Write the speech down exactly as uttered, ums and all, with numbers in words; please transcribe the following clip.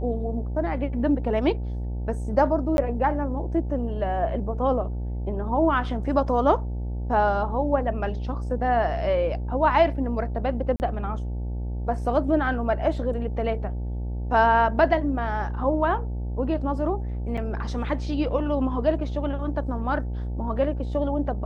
ومقتنعه جدا بكلامك، بس ده برضو يرجعنا لنقطه ال- البطاله، ان هو عشان في بطاله، فهو لما الشخص ده آه، هو عارف ان المرتبات بتبدا من عشرة، بس غصب عنه ملقاش غير اللي بتلاته. فبدل ما هو وجهة نظره ان عشان ما حدش يجي يقول له ما هو جالك الشغل وانت اتنمرت، ما هو جالك الشغل وانت